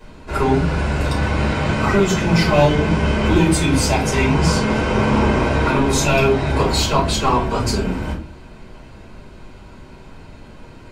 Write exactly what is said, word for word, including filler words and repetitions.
Cool. Cruise control, Bluetooth settings, and also you've got the stop start button.